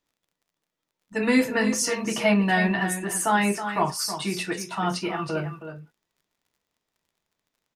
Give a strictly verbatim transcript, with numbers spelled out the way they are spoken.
The movement soon became known as the Scythe Cross due to its party emblem.